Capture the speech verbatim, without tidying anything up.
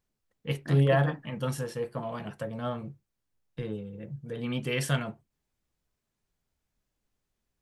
Ok. estudiar, entonces es como, bueno, hasta que no eh, delimite eso, no.